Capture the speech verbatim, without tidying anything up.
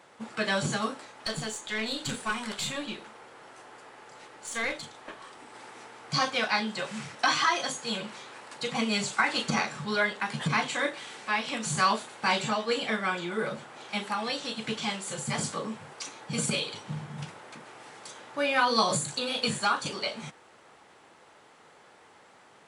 but also it's a journey to find the true you. Third, Tadao Ando, a high-esteemed Japanese architect who learned architecture by himself by traveling around Europe, and finally he became successful. He said, "When you are lost in an exotic land,